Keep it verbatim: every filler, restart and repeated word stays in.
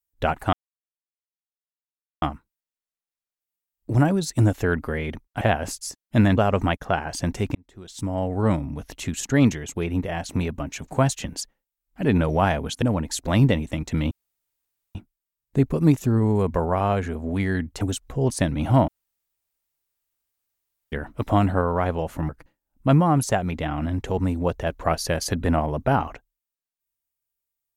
dot com. When I was in the third grade, I tests and then out of my class and taken to a small room with two strangers waiting to ask me a bunch of questions. I didn't know why I was there. No one explained anything to me. They put me through a barrage of weird t- was pulled sent me home. Upon her arrival from work, my mom sat me down and told me what that process had been all about.